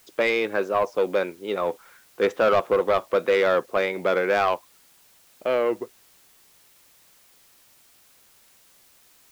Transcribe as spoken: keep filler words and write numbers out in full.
Spain has also been, you know, they started off a little rough, but they are playing better now. Um,